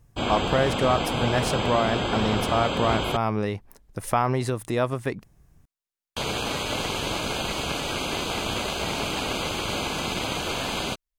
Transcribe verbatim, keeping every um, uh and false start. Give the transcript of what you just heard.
Our prayers go out to Vanessa Bryant and the entire Bryant family, the families of the other victims.